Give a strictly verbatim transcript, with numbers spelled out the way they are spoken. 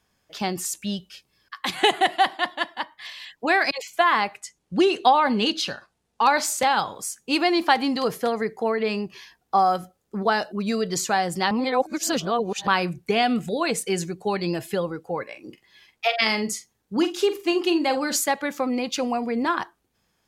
can speak, where in fact, we are nature ourselves. Even if I didn't do a field recording of what you would describe as natural, my damn voice is recording a field recording. And we keep thinking that we're separate from nature when we're not.